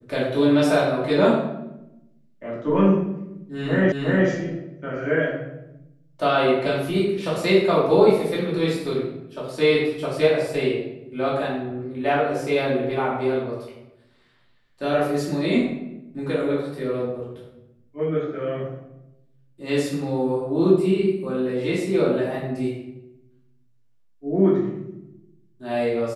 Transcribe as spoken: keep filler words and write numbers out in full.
كرتون مثلا او كده. كرتون. امم ماشي امم ماشي شغال. طيب كان في شخصية كاوبوي في فيلم توي ستوري، شخصية الشخصية الأساسية اللي هو كان اللعبة الأساسية اللي بيلعب بيها البطل. تعرف اسمه ايه؟ ممكن اقول لك اختيارات برضو. قول لي اختيارات. اسمه وودي ولا جيسي ولا اندي؟ وودي. ايوه